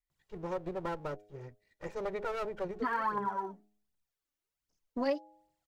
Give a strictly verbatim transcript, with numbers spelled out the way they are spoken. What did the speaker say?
कि बहुत दिनों बाद बात किया है, ऐसा लगेगा अभी कल ही तो हाँ वही